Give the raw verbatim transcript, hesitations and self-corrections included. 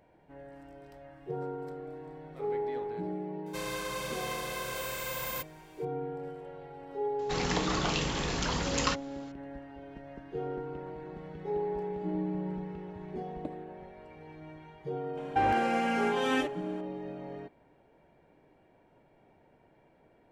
Not a big deal, dude.